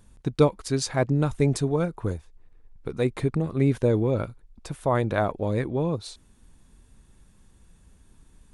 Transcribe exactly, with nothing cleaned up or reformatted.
The doctors had nothing to work with, but they could not leave their work to find out why it was.